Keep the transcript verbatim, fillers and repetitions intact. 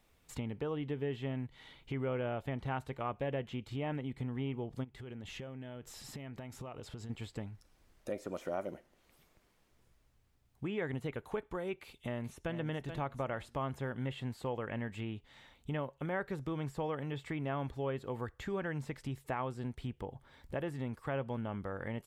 Sustainability Division. He wrote a fantastic op-ed at G T M that you can read. We'll link to it in the show notes. Sam, thanks a lot. This was interesting. Thanks so much for having me. We are going to take a quick break and spend and a minute spend, to talk about our sponsor, Mission Solar Energy. You know, America's booming solar industry now employs over two hundred sixty thousand people. That is an incredible number, and it's